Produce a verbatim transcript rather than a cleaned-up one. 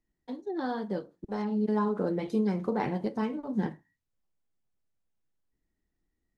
Toán ờ, được bao nhiêu lâu rồi mà chuyên ngành của bạn là kế toán luôn hả?